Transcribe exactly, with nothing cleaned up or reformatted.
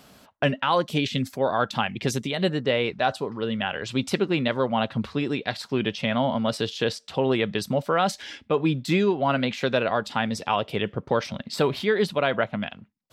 an allocation for our time, because at the end of the day, that's what really matters. We typically never want to completely exclude a channel unless it's just totally abysmal for us, but we do want to make sure that our time is allocated proportionally. So here is what I recommend.